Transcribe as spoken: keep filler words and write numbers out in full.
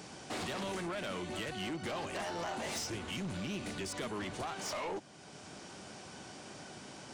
Demo and Reno get you going. I love it. Then you need Discovery Plus. Oh.